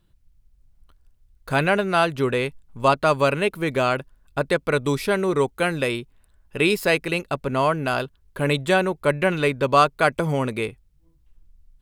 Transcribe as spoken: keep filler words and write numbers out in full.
ਖਣਨ ਨਾਲ ਜੁੜੇ ਵਾਤਾਵਰਨਿਕ ਵਿਗਾੜ ਅਤੇ ਪ੍ਰਦੂਸ਼ਣ ਨੂੰ ਰੋਕਣ ਲਈ ਰੀ ਸਾਈਕਲਿੰਗ ਅਪਣਾਉਣ ਨਾਲ ਖਣਿਜਾਂ ਨੂੰ ਕੱਢਣ ਲਈ ਦਬਾਅ ਘੱਟ ਹੋਣਗੇ।